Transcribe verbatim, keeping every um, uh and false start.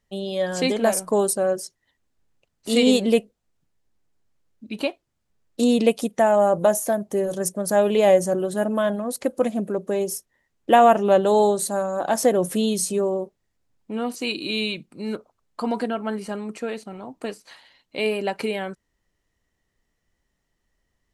Sí, de las claro. cosas y Sí. le, ¿Y qué? y le quitaba bastantes responsabilidades a los hermanos, que por ejemplo, pues lavar la loza, hacer oficio. No, sí, y no- como que normalizan mucho eso, ¿no? Pues eh, la crianza.